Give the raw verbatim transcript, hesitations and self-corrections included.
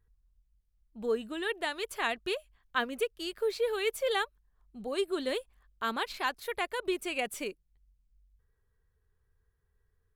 বইগুলোর দামে ছাড় পেয়ে আমি যে কি খুশি হয়েছিলাম! বইগুলোয় আমার সাতশো টাকা বেঁচে গেছে।